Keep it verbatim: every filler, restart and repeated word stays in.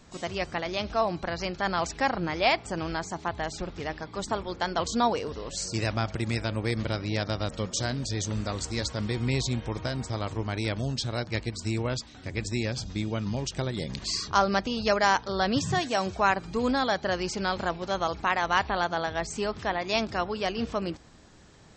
Escuderia calellenca on presenten els carnellets en una safata sortida que costa al voltant dels nou euros. I demà, primer de novembre, diada de Tots Sants, és un dels dies també més importants de la romeria Montserrat, que aquests dies, que aquests dies viuen molts calellencs. Al matí hi haurà la missa i a un quart d'una la tradicional rebuda del pare abat a la delegació calellenca. Avui a l'Infominut